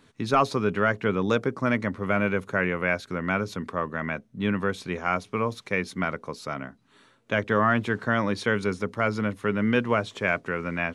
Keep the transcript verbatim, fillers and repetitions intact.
He's also the director of the Lipid Clinic and Preventative Cardiovascular Medicine Program at University Hospitals Case Medical Center. Doctor Oringer currently serves as the president for the Midwest chapter of the National